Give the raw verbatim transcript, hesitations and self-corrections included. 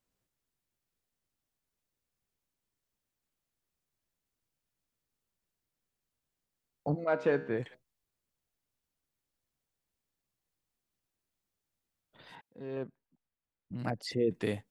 Un machete. Eh, Machete.